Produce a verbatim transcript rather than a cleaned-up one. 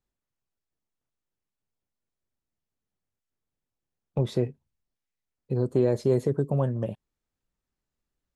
Uy, sí, eso te iba a decir, ese fue como el mejor.